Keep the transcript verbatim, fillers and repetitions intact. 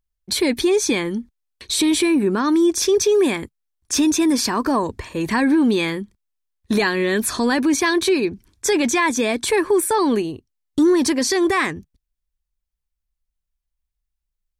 却偏咸。轩轩与猫咪亲亲脸，芊芊的小狗陪它入眠。两人从来不相聚，这个佳节却互送礼，因为这个圣诞